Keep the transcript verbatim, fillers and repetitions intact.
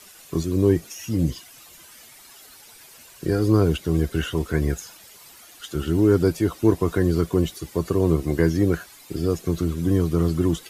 позывной «Синий». Я знаю, что мне пришел конец, что живу я до тех пор, пока не закончатся патроны в магазинах, заткнутых в гнезда разгрузки.